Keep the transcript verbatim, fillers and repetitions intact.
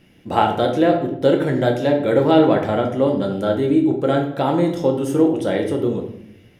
भारतांतल्या उत्तराखंडांतल्या गढवाल वाठारांतलो नंदा देवी उपरांत कामेत हो दुसरो उंचायेचो दोंगर.